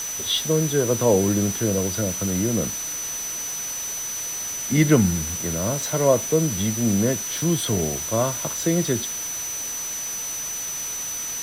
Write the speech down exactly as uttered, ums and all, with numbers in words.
실혼주의가 더 어울리는 표현이라고 생각하는 이유는 이름이나 살아왔던 미국 내 주소가 학생이 제출